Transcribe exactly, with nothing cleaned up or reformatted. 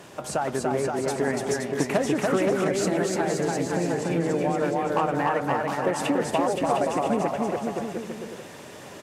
Upside to the experience. Because you're creating your sanitizers and cleaners in your water automatically, there's fewer false products.